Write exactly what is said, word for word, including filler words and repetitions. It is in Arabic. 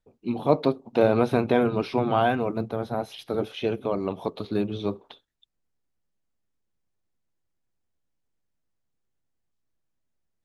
مخطط آه، مثلا تعمل مشروع معين، ولا انت مثلا عايز تشتغل في شركة، ولا مخطط ليه بالظبط؟